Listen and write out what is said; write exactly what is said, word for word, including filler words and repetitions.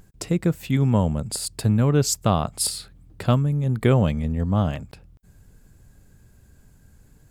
Take a few moments to notice thoughts coming and going in your mind.